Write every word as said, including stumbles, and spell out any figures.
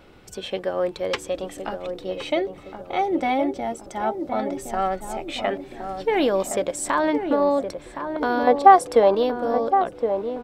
So you go into the settings application and then just tap on the sound section. Here you'll see the silent mode, uh, just to enable or